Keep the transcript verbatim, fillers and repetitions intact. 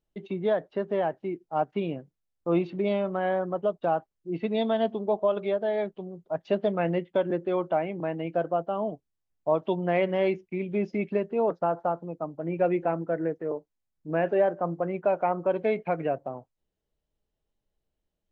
ये चीजें अच्छे से आती आती हैं। तो इसलिए मैं मतलब चाह इसीलिए मैंने तुमको कॉल किया था कि तुम अच्छे से मैनेज कर लेते हो टाइम, मैं नहीं कर पाता हूँ। और तुम नए नए स्किल भी सीख लेते हो और साथ साथ में कंपनी का भी काम कर लेते हो। मैं तो यार कंपनी का काम करके ही थक जाता हूँ।